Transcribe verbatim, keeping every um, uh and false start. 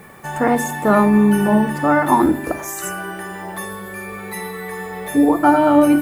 Press the motor on plus. Wow,